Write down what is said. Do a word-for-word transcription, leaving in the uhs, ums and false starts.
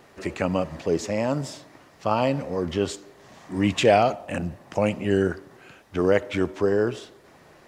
If you come up and place hands, fine, or just reach out and point your, direct your prayers